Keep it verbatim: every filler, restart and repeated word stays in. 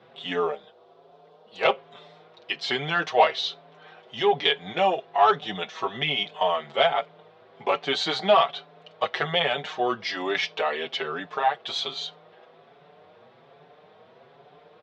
urine. Yep, it's in there twice. You'll get no argument from me on that. But this is not a command for Jewish dietary practices.